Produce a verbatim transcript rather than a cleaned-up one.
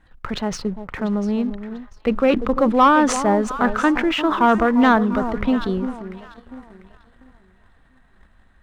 protested Tourmaline. The Great Book of Laws says our country shall harbor none but the Pinkies.